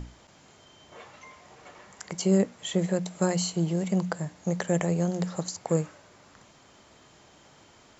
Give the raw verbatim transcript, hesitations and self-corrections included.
где живет вася юренко микрорайон лиховской